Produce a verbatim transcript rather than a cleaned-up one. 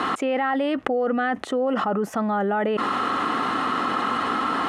चेराले पोरमा चोलहरूसँग लडे।